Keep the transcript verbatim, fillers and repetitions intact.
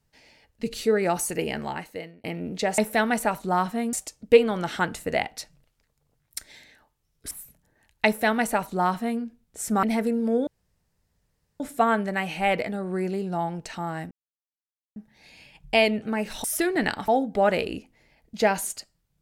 the curiosity in life, and, and just I found myself laughing, being on the hunt for that. I found myself laughing, smiling, and having more fun than I had in a really long time. And my whole, soon enough, whole body just